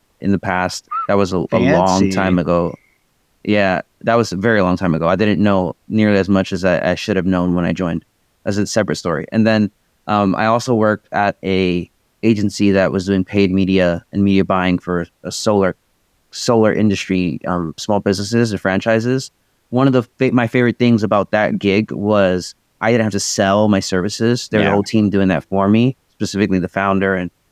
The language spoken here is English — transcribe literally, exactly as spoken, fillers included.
in the past. That was a, a long time ago. Yeah, that was a very long time ago. I didn't know nearly as much as I, I should have known when I joined. That's a separate story. And then um, I also worked at a agency that was doing paid media and media buying for a solar solar industry, um, small businesses and franchises. One of the fa- my favorite things about that gig was I didn't have to sell my services. There was yeah. a whole team doing that for me, specifically the founder and